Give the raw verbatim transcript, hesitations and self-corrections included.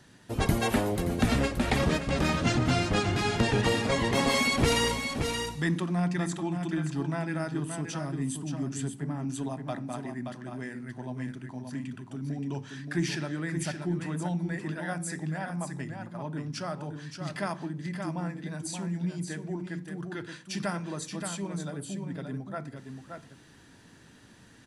Bentornati all'ascolto del giornale radio sociale. In studio Giuseppe Manzo. La barbarie dentro le guerre, con l'aumento dei conflitti in tutto il mondo, cresce la violenza contro le donne e le ragazze come arma bellica. L'ha denunciato il capo dei diritti umani delle Nazioni Unite, Volker Turk, citando la situazione nella Repubblica Democratica